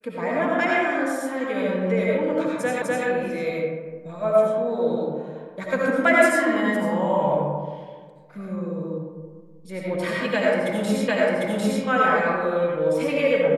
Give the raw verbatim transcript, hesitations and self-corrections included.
말만 빨리 하는 스타일이었는데 오늘 갑자기 이제 와가지고 약간 급발진하면서 그 이제 뭐 자기가 이제 정신과 이제 정신과 약을 뭐 세 개를